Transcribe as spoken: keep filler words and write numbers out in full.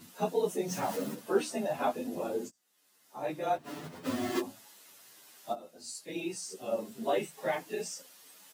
a couple of things happened. The first thing that happened was I got into a, a space of life practice